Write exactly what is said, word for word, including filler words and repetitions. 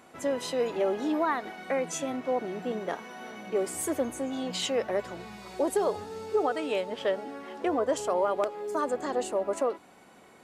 就是有一万二千多名病的，有四分之一是儿童。我就用我的眼神，用我的手啊，我抓着他的手，我说